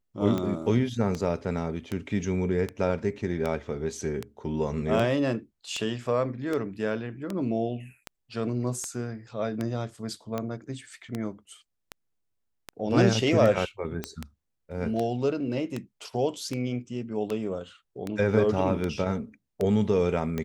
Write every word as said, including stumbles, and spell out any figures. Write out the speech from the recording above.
O, o Ha. yüzden zaten abi Türkiye Cumhuriyetlerde Kiril alfabesi kullanılıyor. Aynen şeyi falan biliyorum. Diğerleri biliyorum da Moğolcanın nasıl haline alfabesi kullandığı hakkında hiçbir fikrim yoktu. Onların Bayağı şeyi Kiril var. alfabesi. Evet. Moğolların neydi? Throat singing diye bir olayı var. Onu Evet gördün mü abi hiç? ben onu da öğrenmek